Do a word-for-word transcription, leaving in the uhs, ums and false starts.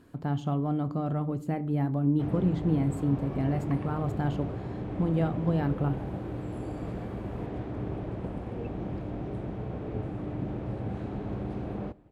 Hatással vannak arra, hogy Szerbiában mikor és milyen szinteken lesznek választások, mondja Bojan Klah.